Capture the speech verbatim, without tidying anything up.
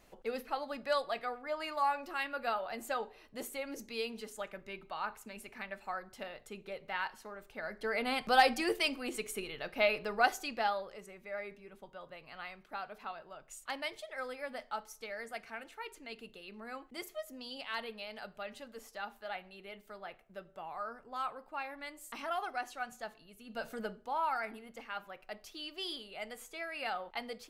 It was probably built like a really long time ago. And so The Sims being just like a big box makes it kind of hard to, to get that sort of character in it. But I do think we succeeded, okay? The Rusty Bell is a very beautiful building and I am proud of how it looks. I mentioned earlier that upstairs I kind of tried to make a game room. This was me adding in a bunch of the stuff that I needed for like the bar lot requirements. I had all the restaurant stuff easy, but for the bar I needed to have like a T V and a stereo, and the